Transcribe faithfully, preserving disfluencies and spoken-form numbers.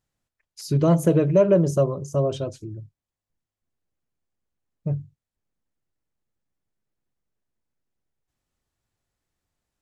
Sudan sebeplerle mi sava savaş açıldı?